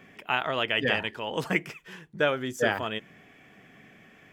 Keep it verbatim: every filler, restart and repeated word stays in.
are like identical. Yeah. Like that would be so yeah. funny.